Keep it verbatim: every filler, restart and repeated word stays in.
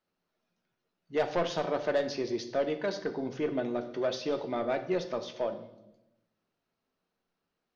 Hi ha forces referències històriques que confirmen l'actuació com a batlles dels Font.